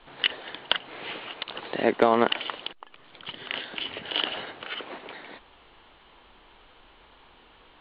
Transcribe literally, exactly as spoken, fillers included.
Daggone it.